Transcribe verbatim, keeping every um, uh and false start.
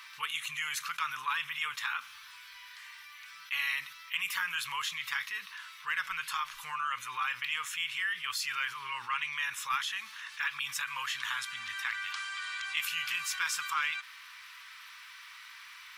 what you can do is click on the live video tab, and anytime there's motion detected, right up in the top corner of the live video feed here, you'll see like a little running man flashing. That means that motion has been detected. If you did specify